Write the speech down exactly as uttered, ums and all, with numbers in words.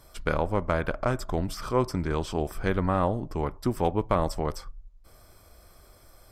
spel waarbij de uitkomst grotendeels of helemaal door toeval bepaald wordt.